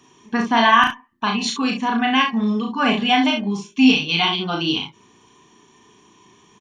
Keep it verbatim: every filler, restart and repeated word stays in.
Bezala, Parisko hitzarmenak munduko herrialde guztiei eragingo die.